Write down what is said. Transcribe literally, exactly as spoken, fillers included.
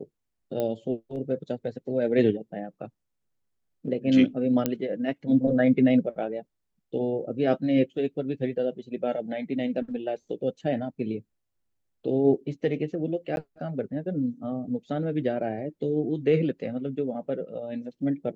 तो सौ रुपये पचास पैसे पर वो एवरेज हो जाता है आपका। लेकिन जी अभी मान लीजिए नेक्स्ट मंथ वो नाइन्टी नाइन पर आ गया, तो अभी आपने एक सौ एक पर भी खरीदा था पिछली बार, अब नाइन्टी नाइन का मिल रहा है, तो, तो अच्छा है ना आपके लिए। तो इस तरीके से वो लोग क्या काम करते हैं, अगर अ, नुकसान में भी जा रहा है तो वो देख लेते हैं, मतलब जो वहाँ पर इन्वेस्टमेंट कर